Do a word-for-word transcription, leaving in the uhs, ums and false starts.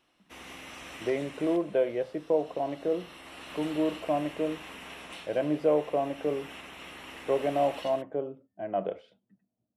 They include the Yesipov Chronicle, Kungur Chronicle, Remizov Chronicle, Stroganov Chronicle, and others.